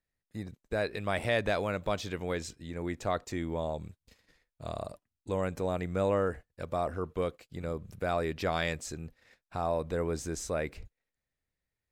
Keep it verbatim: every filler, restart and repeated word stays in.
you know, that in my head that went a bunch of different ways. You know, we talked to um, uh, Lauren Delany Miller about her book, you know, The Valley of Giants, and how there was this like